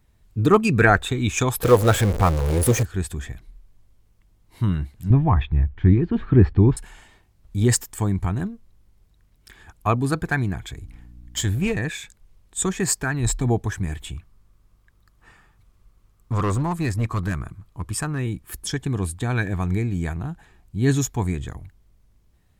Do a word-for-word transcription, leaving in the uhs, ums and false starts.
Drogi bracie i siostro w naszym Panu Jezusie Chrystusie. Hmm, no właśnie, czy Jezus Chrystus jest Twoim Panem? Albo zapytam inaczej, czy wiesz, co się stanie z Tobą po śmierci? W rozmowie z Nikodemem, opisanej w trzecim rozdziale Ewangelii Jana, Jezus powiedział: